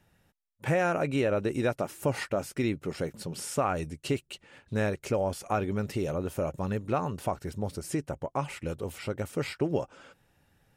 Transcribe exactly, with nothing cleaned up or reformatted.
Per agerade i detta första skrivprojekt som sidekick när Claes argumenterade för att man ibland faktiskt måste sitta på arslet och försöka förstå